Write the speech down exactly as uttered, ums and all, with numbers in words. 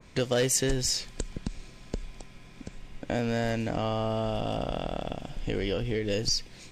devices, and then uh, here we go. Here it is.